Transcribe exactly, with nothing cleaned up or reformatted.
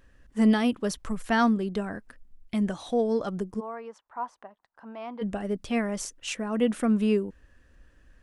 The night was profoundly dark, and the whole of the glorious prospect commanded by the terrace shrouded from view.